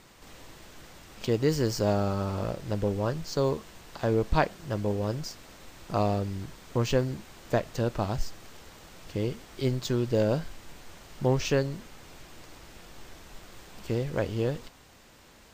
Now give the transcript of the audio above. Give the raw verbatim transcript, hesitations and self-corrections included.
Okay, this is uh, number one. So I will pipe number one's um, motion vector path, okay, into the motion, okay, right here,